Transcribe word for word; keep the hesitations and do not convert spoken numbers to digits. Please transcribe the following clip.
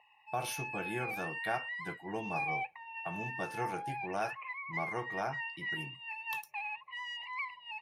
Part superior del cap de color marró, amb un patró reticular marró clar i prim.